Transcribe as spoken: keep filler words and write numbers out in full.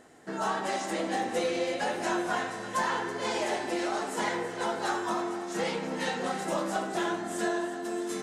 Und ich bin im Leben gefallen, dann nähern wir uns Händen und am Ort, schwingen uns vor zum Tanz.